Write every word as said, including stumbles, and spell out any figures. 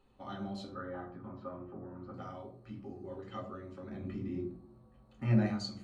I'm also very active on phone forums about people who are recovering from N P D. And I have some